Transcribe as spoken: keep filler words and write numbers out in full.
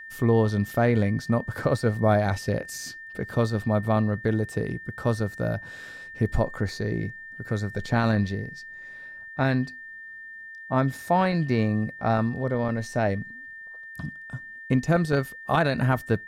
flaws and failings, not because of my assets, because of my vulnerability, because of the hypocrisy, because of the challenges. And I'm finding, um, what do I want to say? In terms of, I don't have the